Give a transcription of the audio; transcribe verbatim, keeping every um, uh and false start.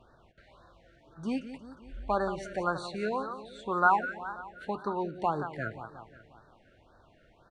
Dic per a instal·lació solar fotovoltaica.